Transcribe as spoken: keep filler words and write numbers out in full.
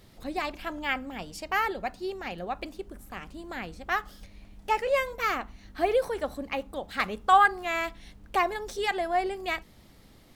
เขาย้ายไปทำงานใหม่ใช่ป่ะหรือว่าที่ใหม่หรือว่าเป็นที่ปรึกษาที่ใหม่ใช่ป่ะแกก็ยังแบบเฮ้ยได้คุยกับคุณไอโกะผ่านในต้นไงแกไม่ต้องเครียดเลยเว้ยเรื่องเนี้ย